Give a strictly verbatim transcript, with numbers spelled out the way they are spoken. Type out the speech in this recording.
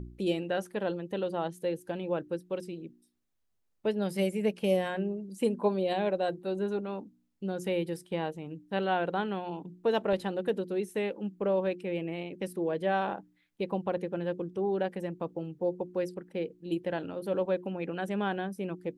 tiendas que realmente los abastezcan, igual pues por si, pues no sé si se quedan sin comida de verdad, entonces uno, no sé ellos qué hacen. O sea, la verdad no, pues aprovechando que tú tuviste un profe que viene, que estuvo allá, que compartió con esa cultura, que se empapó un poco, pues porque literal no solo fue como ir una semana, sino que